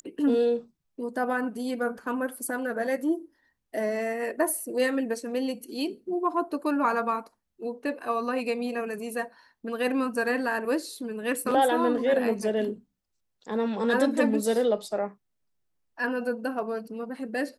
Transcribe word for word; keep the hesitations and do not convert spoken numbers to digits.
امم. وطبعا دي بتحمر في سمنة بلدي. آه بس ويعمل بشاميل تقيل وبحط كله على بعضه، وبتبقى والله جميلة ولذيذة، من غير موتزاريلا على الوش، من غير لا لا، صلصة، من من غير غير أي حاجة. موتزاريلا. انا انا أنا ضد مبحبش، الموتزاريلا بصراحة. أنا ضدها برضه، ما بحبهاش